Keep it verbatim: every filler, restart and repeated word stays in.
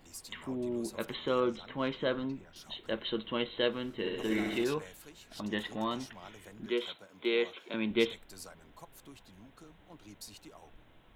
to episodes twenty-seven, episodes twenty-seven to thirty-two. On disc one. Disc, disc, I mean disc.